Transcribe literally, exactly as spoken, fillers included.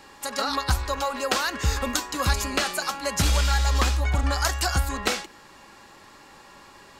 जन्म असतो मौल्यवान, मृत्यू हा शून्याचा आपल्या जीवनाला महत्त्वपूर्ण अर्थ असू दे.